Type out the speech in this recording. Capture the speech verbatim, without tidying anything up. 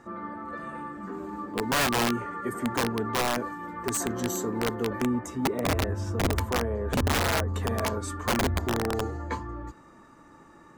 But really, if you go with that, this is just a little B T S of the Fresh Podcast. Pretty cool.